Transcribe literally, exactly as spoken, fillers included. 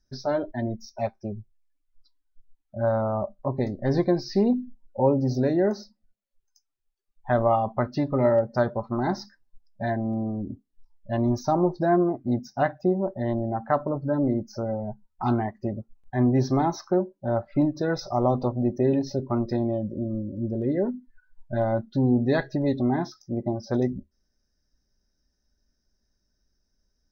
missile and it's active. Uh, okay, as you can see, all these layers have a particular type of mask, and and in some of them it's active, and in a couple of them it's uh, inactive. And this mask uh, filters a lot of details contained in, in the layer. Uh, to deactivate mask, you can select